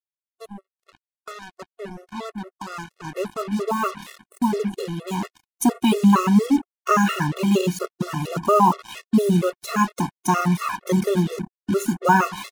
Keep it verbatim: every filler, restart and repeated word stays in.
เป็นภาพต่างๆค่ะด้วยความที่ว่าทะเลเนี่ยจะเป็นร้านอาหารทะเลสดใหม่แล้วก็มีรสชาติจัดจ้านค่ะจนเกินรู้สึกว่า